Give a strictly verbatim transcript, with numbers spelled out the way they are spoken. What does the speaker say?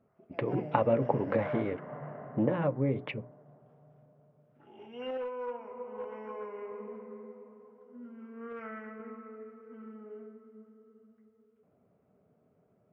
abarikuruga aheeru nahabwekyo